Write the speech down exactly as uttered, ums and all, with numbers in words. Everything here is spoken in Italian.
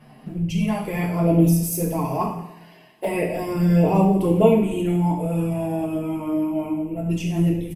cugina che ha la mia stessa età e eh, ha avuto un bambino eh, una decina di anni